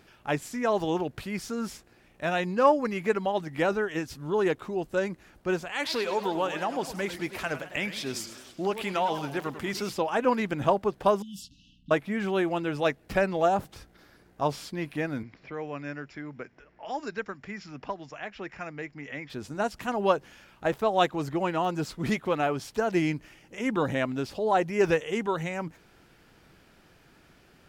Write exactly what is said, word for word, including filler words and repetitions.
I see all the little pieces, and I know when you get them all together, it's really a cool thing, but it's actually overwhelming. It almost makes me kind of anxious looking at all the different pieces, so I don't even help with puzzles. Like usually when there's like ten left, I'll sneak in and throw one in or two, but all the different pieces of puzzles actually kind of make me anxious. And that's kind of what I felt like was going on this week when I was studying Abraham, this whole idea that Abraham